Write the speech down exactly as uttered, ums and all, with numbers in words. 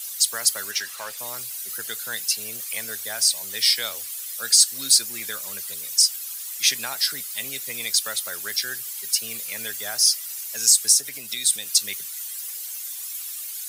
expressed by Richard Carthon, the Cryptocurrent team, and their guests on this show are exclusively their own opinions. You should not treat any opinion expressed by Richard, the team, and their guests as a specific inducement to make a